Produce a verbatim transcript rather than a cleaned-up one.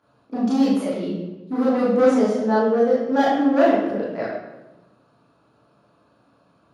"Indeed," said he, "you have no business to meddle with it; let who would have put it there."